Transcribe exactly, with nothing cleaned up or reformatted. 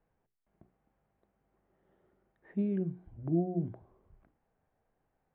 фильм бум